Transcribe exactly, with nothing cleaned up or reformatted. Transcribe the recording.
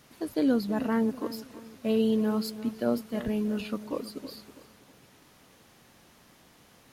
de los barrancos e inhóspitos terrenos rocosos.